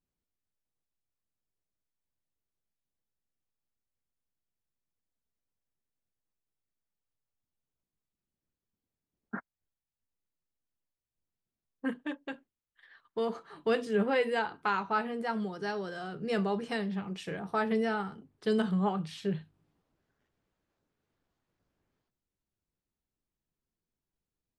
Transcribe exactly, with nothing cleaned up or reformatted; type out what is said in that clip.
我我只会这样把花生酱抹在我的面包片上吃，花生酱真的很好吃。